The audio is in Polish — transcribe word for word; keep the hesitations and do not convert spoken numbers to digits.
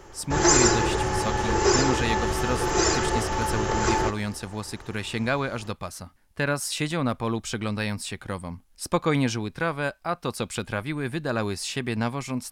Smutny i dość wysoki, mimo że jego wzrost praktycznie skracały długie falujące włosy, które sięgały aż do pasa. Teraz siedział na polu, przyglądając się krowom. Spokojnie żyły trawę, a to, co przetrawiły, wydalały z siebie, nawożąc